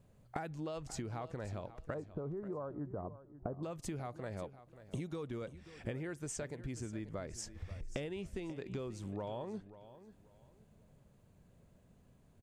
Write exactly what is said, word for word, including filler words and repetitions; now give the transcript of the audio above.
I'd love to. How can I help? Right? So here you are at your job. I'd love to. How can I help? You go do it. And here's the second piece of the advice. Anything that goes wrong,